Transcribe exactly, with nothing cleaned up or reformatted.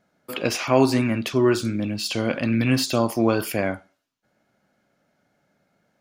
He served as Housing and Tourism Minister and Minister of Welfare.